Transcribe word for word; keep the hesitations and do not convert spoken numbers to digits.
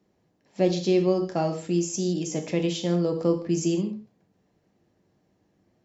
Vegetable Jalfrezi is a Traditional Local Cuisine